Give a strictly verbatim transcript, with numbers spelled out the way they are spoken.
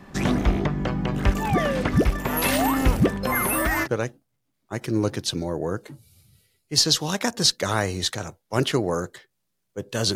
But I, I can look at some more work. He says, well, I got this guy. He's got a bunch of work, but doesn't